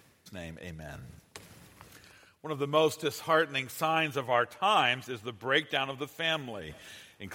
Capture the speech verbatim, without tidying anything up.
In Jesus' name, amen. One of the most disheartening signs of our times is the breakdown of the family.